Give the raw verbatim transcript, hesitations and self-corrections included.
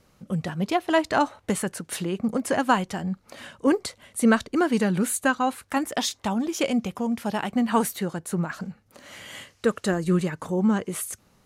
Und damit ja vielleicht auch besser zu pflegen und zu erweitern. Und sie macht immer wieder Lust darauf, ganz erstaunliche Entdeckungen vor der eigenen Haustüre zu machen. Doktor Julia Kromer ist